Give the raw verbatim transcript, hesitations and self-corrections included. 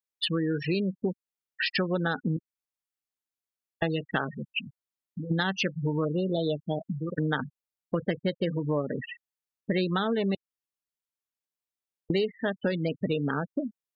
свою жінку, що вона, як кажучи, неначе б говорила, яка дурна. Отаке ти говориш. Приймали ми лиха, то й не приймати,